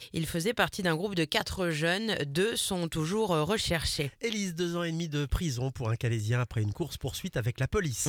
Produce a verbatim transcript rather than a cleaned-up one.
Il faisait partie d'un groupe de quatre jeunes. Deux sont toujours recherchés. Élise, deux ans et demi de prison pour un Calaisien après une course-poursuite avec la police.